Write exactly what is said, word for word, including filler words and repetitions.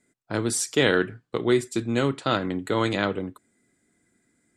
I was scared, but wasted no time in going out and